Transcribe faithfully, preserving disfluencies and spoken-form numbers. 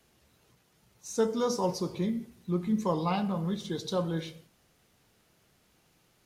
Settlers also came, looking for land on which to establish